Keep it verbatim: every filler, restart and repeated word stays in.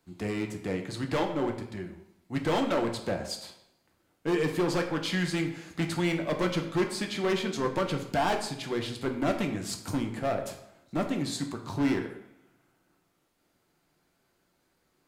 from day to day, because we don't know what to do. We don't know what's best. It feels like we're choosing between a bunch of good situations or a bunch of bad situations, but nothing is clean cut. Nothing is super clear.